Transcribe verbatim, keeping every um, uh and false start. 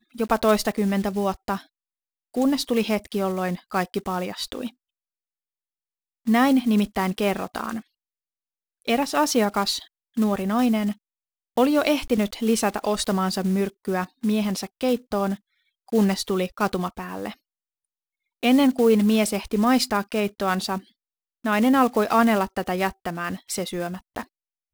jopa toistakymmentä vuotta, kunnes tuli hetki, jolloin kaikki paljastui. Näin nimittäin kerrotaan. Eräs asiakas, nuori nainen, oli jo ehtinyt lisätä ostamaansa myrkkyä miehensä keittoon, kunnes tuli katumapäälle. Ennen kuin mies ehti maistaa keittoansa, nainen alkoi anella tätä jättämään se syömättä.